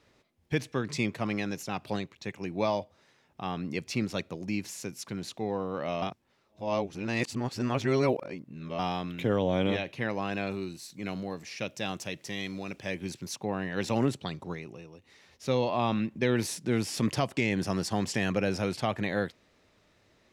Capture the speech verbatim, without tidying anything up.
Pittsburgh team coming in that's not playing particularly well. Um, you have teams like the Leafs that's going to score. Uh, um, Carolina. Yeah, Carolina, who's, you know, more of a shutdown type team. Winnipeg, who's been scoring. Arizona's playing great lately. So um, there's there's some tough games on this homestand. But as I was talking to Eric